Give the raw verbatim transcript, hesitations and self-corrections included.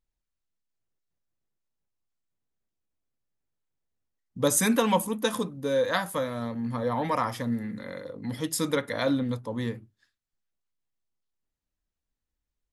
بس انت المفروض تاخد اعفاء يا يا عمر، عشان محيط صدرك اقل من الطبيعي.